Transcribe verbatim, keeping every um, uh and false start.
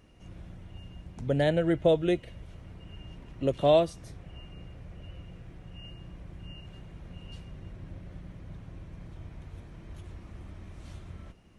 Banana Republic, Lacoste,